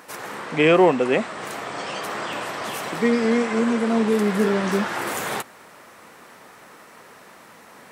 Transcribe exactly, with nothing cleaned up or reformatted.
ഗിയറും ഉണ്ട്. ഇത് ഈ